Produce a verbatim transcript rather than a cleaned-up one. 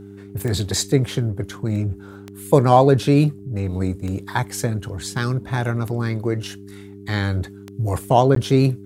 If there's a distinction between phonology, namely the accent or sound pattern of a language, and morphology,